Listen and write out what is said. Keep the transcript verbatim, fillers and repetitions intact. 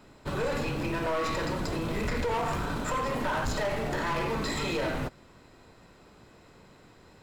Wörthling Wiener Neustadt und Wien-Hückeldorf von den Bahnsteigen drei und vier.